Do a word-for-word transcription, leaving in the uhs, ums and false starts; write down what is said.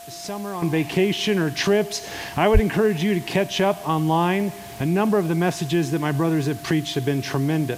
Summer on vacation or trips, I would encourage you to catch up online. A number of the messages that my brothers have preached have been tremendous.